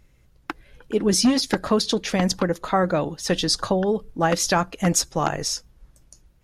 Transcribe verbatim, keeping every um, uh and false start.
It was used for coastal transport of cargo such as coal, livestock and supplies.